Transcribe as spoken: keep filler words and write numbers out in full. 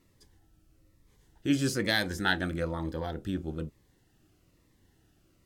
He's just a guy that's not going to get along with a lot of people, but